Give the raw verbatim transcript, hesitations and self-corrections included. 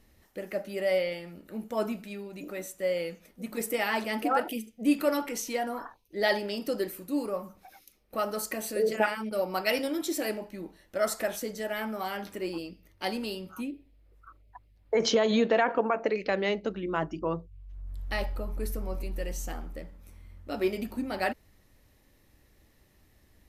per capire un po' di più di queste, di queste alghe, anche perché dicono che siano l'alimento del futuro. Quando scarseggeranno, magari noi non ci saremo più, però scarseggeranno altri alimenti. E ci aiuterà a combattere il cambiamento climatico. Ecco, questo è molto interessante. Va bene, di cui magari